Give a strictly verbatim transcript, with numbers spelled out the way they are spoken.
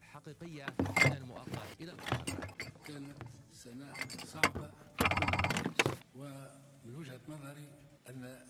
حقيقية من المؤقت إلى كانت سنة صعبة، ومن وجهة نظري أن